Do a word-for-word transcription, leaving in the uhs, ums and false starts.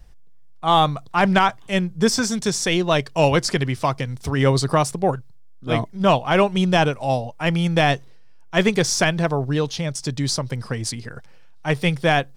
Um, I'm not, and this isn't to say like, oh, it's going to be fucking three O's across the board. Like, no. no, I don't mean that at all. I mean that I think Ascend have a real chance to do something crazy here. I think that